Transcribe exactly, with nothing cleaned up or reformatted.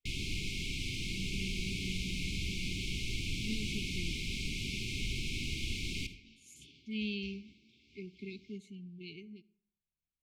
Sí, yo creo que es imbécil.